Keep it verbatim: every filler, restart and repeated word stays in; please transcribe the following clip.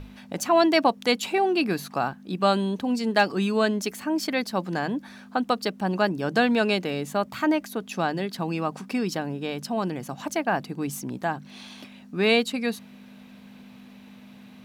창원대 법대 최용기 교수가 이번 통진당 의원직 상실을 처분한 헌법재판관 여덟 명에 대해서 탄핵소추안을 정의와 국회의장에게 청원을 해서 화제가 되고 있습니다. 왜 최 교수